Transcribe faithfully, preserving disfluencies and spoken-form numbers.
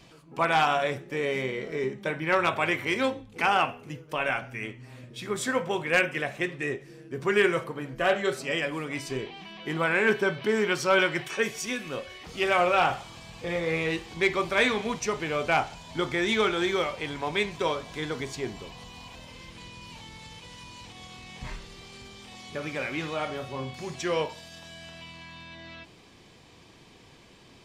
para este, eh, terminar una pareja. Y digo, cada disparate. Yo digo, yo no puedo creer que la gente, después leo los comentarios y hay alguno que dice, el bananero está en pedo y no sabe lo que está diciendo. Y es la verdad, eh, me contradigo mucho, pero está, lo que digo, lo digo en el momento, que es lo que siento. Qué rica la birra, me voy a poner un pucho.